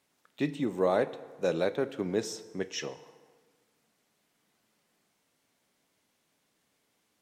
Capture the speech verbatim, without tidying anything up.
Did you write that letter to Miss Mitchell?